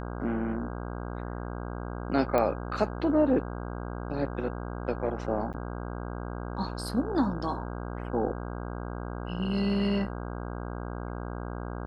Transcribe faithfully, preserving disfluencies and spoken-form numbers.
うん。なんか、カッとなるタイプだったからさ、あ、そうなんだ。そう。へえ。